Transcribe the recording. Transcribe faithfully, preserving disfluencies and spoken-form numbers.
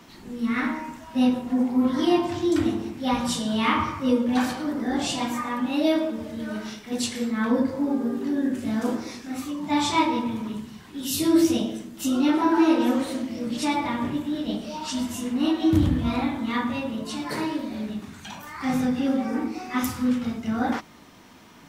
Mea de bucurie pline, de aceea te iubesc cu dor și asta mereu cu tine, căci când aud cuvântul tău, mă simt așa de bine. Iisuse, ține-mă mereu sub dulcea ta privire și ține inimioara mea pe vecea ta iubire. Ca să fiu bun, ascultător,